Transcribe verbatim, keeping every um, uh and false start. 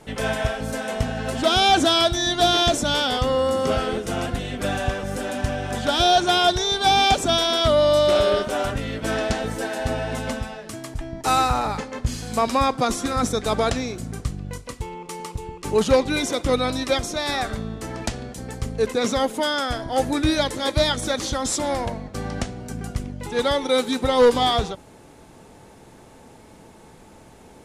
Joyeux anniversaire, oh. Joyeux anniversaire. Joyeux anniversaire, oh. Joyeux anniversaire. Ah, maman Patience Tabani. Aujourd'hui, c'est ton anniversaire. Et tes enfants ont voulu, à travers cette chanson, te rendre un vibrant hommage.